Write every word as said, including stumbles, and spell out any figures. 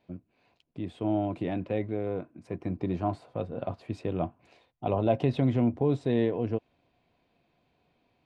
qui sont, qui intègrent cette intelligence artificielle-là. Alors, la question que je me pose, c'est aujourd'hui,